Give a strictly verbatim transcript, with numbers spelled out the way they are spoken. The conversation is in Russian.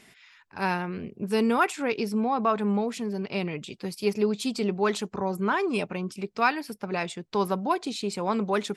Um, the nurturer is more about emotions and energy. То есть если учитель больше про знания, про интеллектуальную составляющую, то заботящийся, он больше